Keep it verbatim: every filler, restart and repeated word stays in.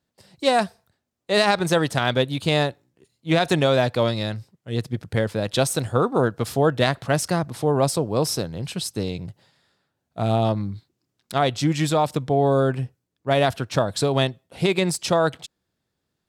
Yeah, it happens every time, but you can't, you have to know that going in, or you have to be prepared for that. Justin Herbert before Dak Prescott, before Russell Wilson. Interesting. Um, all right, Juju's off the board right after Chark. So it went Higgins, Chark,